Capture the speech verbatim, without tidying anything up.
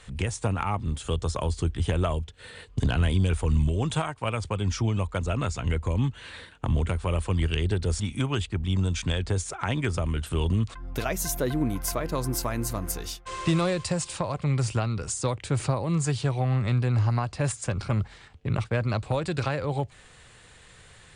Gestern Abend wird das ausdrücklich erlaubt. In einer E-Mail von Montag war das bei den Schulen noch ganz anders angekommen. Am Montag war davon die Rede, dass die übrig gebliebenen Schnelltests eingesammelt würden. dreißigster Juni zweitausendzweiundzwanzig. Die neue Testverordnung des Landes sorgt für Verunsicherungen in den Hammer-Testzentren. Demnach werden ab heute drei Euro